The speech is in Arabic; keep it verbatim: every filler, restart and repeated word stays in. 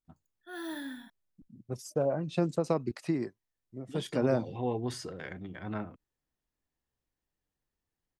بس عين شمس اصعب بكتير، ما فيش بص، هو كلام. هو بص يعني انا